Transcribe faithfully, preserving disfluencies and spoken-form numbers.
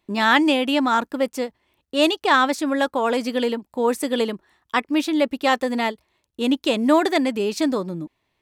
ഞാൻ നേടിയ മാർക്ക് വച്ച് എനിക്ക് ആവശ്യമുള്ള കോളേജുകളിലും കോഴ്സുകളിലും അഡ്മിഷൻ ലഭിക്കാത്തതിനാൽ എനിക്ക് എന്നോട് തന്നെ ദേഷ്യം തോന്നുന്നു.